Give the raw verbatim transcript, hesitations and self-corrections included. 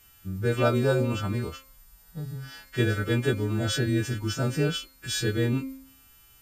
ver la vida de unos amigos, uh-huh. que de repente por una serie de circunstancias se ven